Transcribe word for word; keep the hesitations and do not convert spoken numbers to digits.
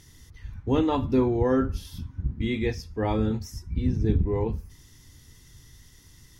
One of the world's biggest problems is the growth